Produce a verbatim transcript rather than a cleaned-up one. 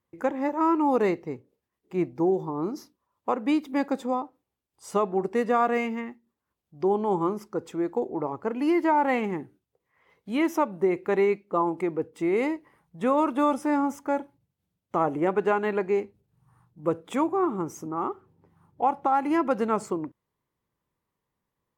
کر حیران ہو رہے تھے کہ دو ہنس اور بیچ میں کچھوا سب اڑتے جا رہے ہیں۔ دونوں ہنس کچھوے کو اڑا کر لیے جا رہے ہیں۔ یہ سب دیکھ کر ایک گاؤں کے بچے زور زور سے ہنس کر تالیاں بجانے لگے۔ بچوں کا ہنسنا اور تالیاں بجنا سن